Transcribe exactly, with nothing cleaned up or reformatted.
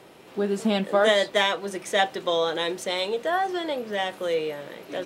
with his hand first? That that was acceptable, and I'm saying it doesn't exactly. Uh, it doesn't